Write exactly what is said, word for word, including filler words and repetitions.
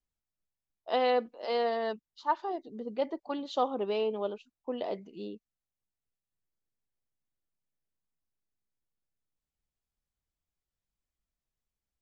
آه ب- آه مش عارفة بتتجدد كل شهر باين، ولا مش عارفة كل قد ايه.